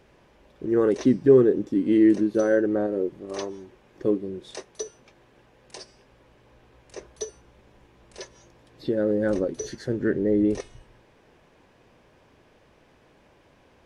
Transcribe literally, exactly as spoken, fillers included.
And you want to keep doing it until you get your desired amount of um, tokens. See, I only have like six hundred eighty.